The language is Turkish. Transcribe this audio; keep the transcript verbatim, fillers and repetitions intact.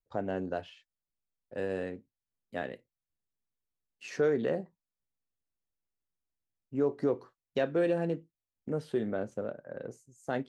paneller. Ee, yani şöyle yok yok. Ya böyle hani nasıl söyleyeyim ben sana? Ee, sanki